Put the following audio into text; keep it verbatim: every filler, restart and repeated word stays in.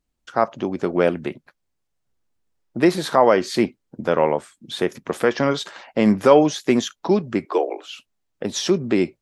have to do with the well-being. This is how I see the role of safety professionals, and those things could be goals and should be